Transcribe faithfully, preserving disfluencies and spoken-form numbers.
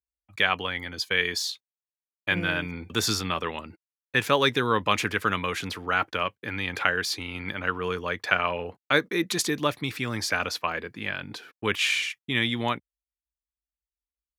gabbling in his face. And Mm. then this is another one. It felt like there were a bunch of different emotions wrapped up in the entire scene, and I really liked how I it just it left me feeling satisfied at the end, which, you know, you want